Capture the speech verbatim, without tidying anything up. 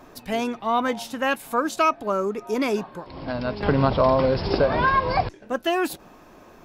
It's paying homage to that first upload in April. And that's pretty much all there is to say. But there's